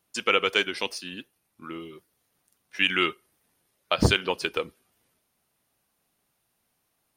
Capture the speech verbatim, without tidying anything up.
participe à la bataille de Chantilly, le puis le à celle d'Antietam.